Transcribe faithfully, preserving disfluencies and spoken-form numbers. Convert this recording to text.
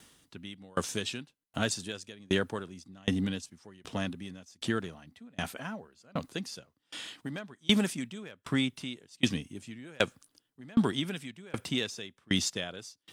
to be more efficient, I suggest getting to the airport at least ninety minutes before you plan to be in that security line. Two and a half hours? I don't think so. Remember, even if you do have pre-T, excuse me, if you do have, remember, even if you do have T S A pre-status,